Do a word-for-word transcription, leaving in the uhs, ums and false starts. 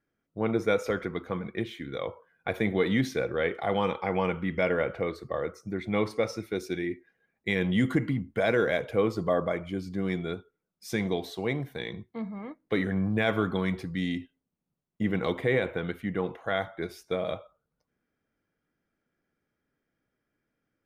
When does that start to become an issue, though? I think what you said, right? I wanna I wanna be better at toes to bar. It's there's no specificity, and you could be better at toes to bar by just doing the single swing thing, mm-hmm. but you're never going to be even okay at them if you don't practice the